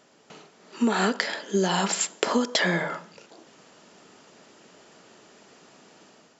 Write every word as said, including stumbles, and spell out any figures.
Mark loves Potter.